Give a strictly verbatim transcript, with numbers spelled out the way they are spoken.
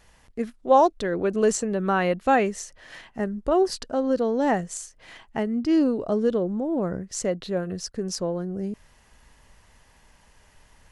If Walter would listen to my advice, and boast a little less, and do a little more," said Jonas consolingly.